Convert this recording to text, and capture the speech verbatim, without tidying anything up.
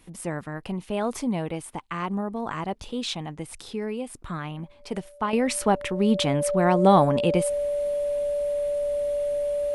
observer can fail to notice the admirable adaptation of this curious pine to the fire-swept regions where alone it is